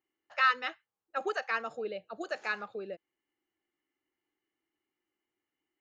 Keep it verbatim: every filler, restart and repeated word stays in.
การไหมเอาผู้จัดการมาคุยเลยเอาผู้จัดการมาคุยเลย